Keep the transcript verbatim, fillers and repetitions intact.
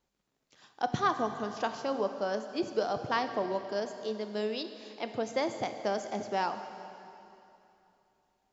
Apart from construction workers, this will apply for workers in the marine and process sectors as well